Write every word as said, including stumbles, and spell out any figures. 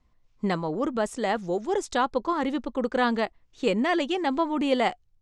நம்ம ஊர் பஸ்ல ஒவ்வொரு ஸ்டாப்புக்கும் அறிவிப்பு குடுக்கறாங்க, என்னாலயே நம்ப முடியல.